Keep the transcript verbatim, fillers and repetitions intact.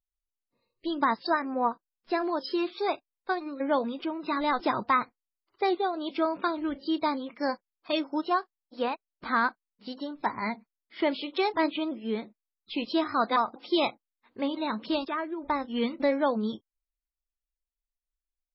并把蒜末、姜末切碎，放入肉泥中加料搅拌。在肉泥中放入鸡蛋一个、黑胡椒、盐、糖、鸡精粉，顺时针拌均匀。取切好的片，每两片加入拌匀的肉泥。